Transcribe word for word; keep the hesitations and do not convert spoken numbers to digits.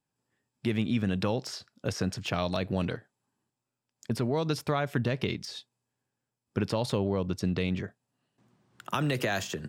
giving even adults a sense of childlike wonder. It's a world that's thrived for decades, but it's also a world that's in danger. I'm Nick Ashton,